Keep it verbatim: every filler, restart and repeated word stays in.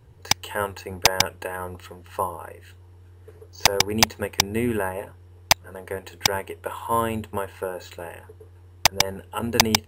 to counting down from five. So we need to make a new layer, and I'm going to drag it behind my first layer, and then underneath